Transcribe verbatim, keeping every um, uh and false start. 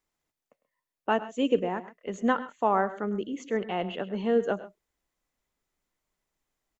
Bad Segeberg is not far from the eastern edge of the hills of